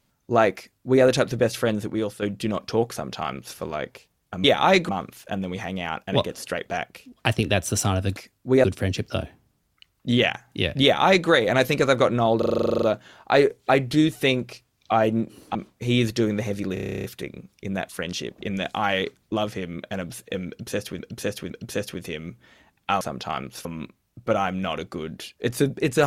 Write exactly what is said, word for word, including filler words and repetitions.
like, we are the types of best friends that we also do not talk sometimes for, like, a yeah, I month, and then we hang out, and well, it gets straight back. I think that's the sign of a we are, good friendship, though. Yeah. Yeah. Yeah, I agree. And I think as I've gotten older, I, I do think I um, he is doing the heavy lifting in that friendship, in that I love him and am, am obsessed with, obsessed with, obsessed with him uh, sometimes, um, but I'm not a good, it's a, it's a